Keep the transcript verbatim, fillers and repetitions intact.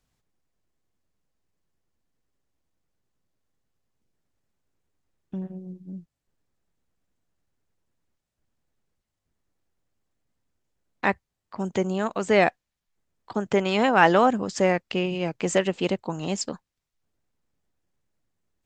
Mm, a contenido, o sea, contenido de valor, o sea, ¿qué, a qué se refiere con eso?